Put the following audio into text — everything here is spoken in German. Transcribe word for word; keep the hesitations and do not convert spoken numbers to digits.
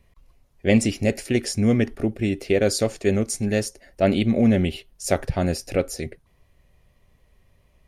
Wenn sich Netflix nur mit proprietärer Software nutzen lässt, dann eben ohne mich, sagt Hannes trotzig.